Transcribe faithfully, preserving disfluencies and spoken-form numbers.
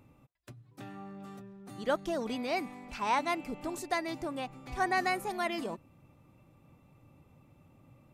이렇게 우리는 다양한 교통수단을 통해 편안한 생활을 연